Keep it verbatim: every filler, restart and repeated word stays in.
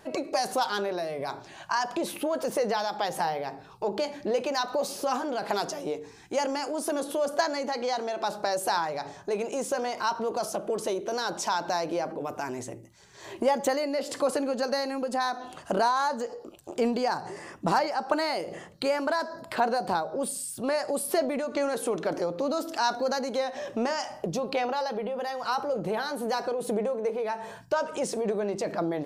पैसा आने लगेगा, आपकी सोच से ज़्यादा पैसा आएगा। ओके, लेकिन आपको सहन रखना चाहिए। यार मैं उस समय सोचता नहीं था कि यार मेरे पास पैसा आएगा, लेकिन इस समय आप लोग का सपोर्ट से इतना अच्छा आता है कि आपको बता नहीं सकते। यार चलिए नेक्स्ट क्वेश्चन को चलते हैं। इन्होंने पूछा राज इंडिया भाई अपने कैमरा खरीदा था, उसमें उससे वीडियो क्यों नहीं शूट करते हो? तो दोस्त आपको बता दी कि मैं जो कैमरा वाला वीडियो बनाया हूँ, आप लोग ध्यान से जाकर उस वीडियो को देखिएगा, तब इस वीडियो को नीचे कमेंट